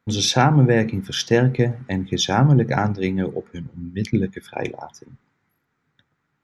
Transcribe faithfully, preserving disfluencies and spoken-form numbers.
Onze samenwerking versterken en gezamenlijk aandringen op hun onmiddellijke vrijlating.